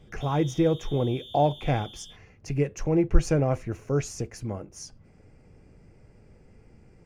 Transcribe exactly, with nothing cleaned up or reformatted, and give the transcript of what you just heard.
Clydesdale twenty, all caps, to get twenty percent off your first six months.